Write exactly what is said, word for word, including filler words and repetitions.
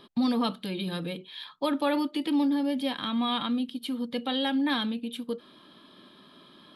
মনোভাব তৈরি হবে। ওর পরবর্তীতে মনে হবে যে আমার আমি কিছু হতে পারলাম না, আমি কিছু